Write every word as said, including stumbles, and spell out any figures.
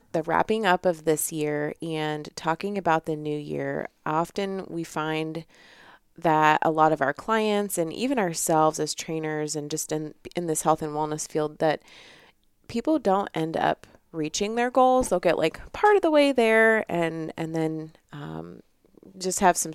the wrapping up of this year and talking about the new year, often we find that a lot of our clients and even ourselves as trainers and just in, in this health and wellness field, that people don't end up reaching their goals. They'll get like part of the way there and, and then um, just have some